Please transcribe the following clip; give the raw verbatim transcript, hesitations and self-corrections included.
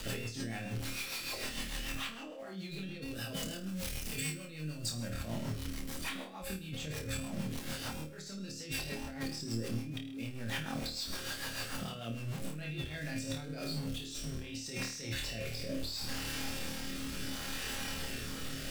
face granted. How are you going to be able to help them if you don't even know what's on their phone? How often do you check your phone? What are some of the safety practices that you do in your house? Um, when I do Paradise, I talk about just basic safe tech tips.